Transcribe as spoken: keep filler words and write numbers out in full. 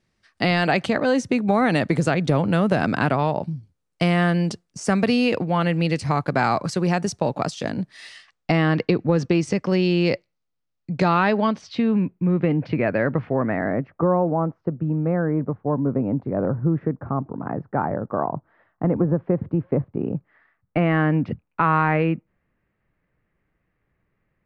And I can't really speak more on it because I don't know them at all. And somebody wanted me to talk about, so we had this poll question, and it was basically, guy wants to move in together before marriage. Girl wants to be married before moving in together. Who should compromise, guy or girl? And it was a fifty-fifty. And I